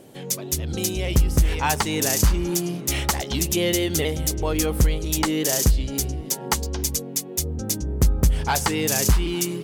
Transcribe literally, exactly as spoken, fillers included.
But let me hear you say, I say like G, like you get it, man. Boy, your friend, he did that G. I say like G.